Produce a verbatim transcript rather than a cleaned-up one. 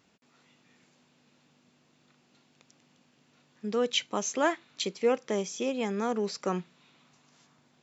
дочь посла четвертая серия на русском